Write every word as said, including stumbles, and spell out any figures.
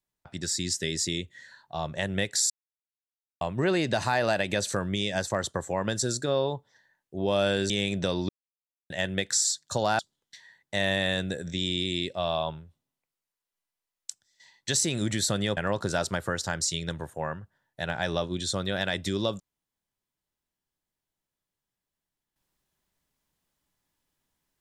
happy to see Stacy um, and Mix. Um, really, the highlight, I guess, for me as far as performances go was seeing the Luke and Mix collab and the um, just seeing Uju Sonyo in general, because that's my first time seeing them perform, and I, I love Uju Sonyo, and I do love.